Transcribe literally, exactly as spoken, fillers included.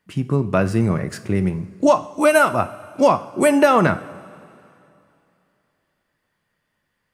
People buzzing or exclaiming, "What? Went up ah? What? Went down ah?"